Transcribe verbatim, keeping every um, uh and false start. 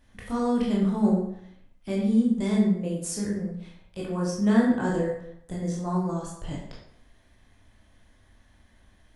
followed him home, and he then made certain it was none other than his long-lost pet.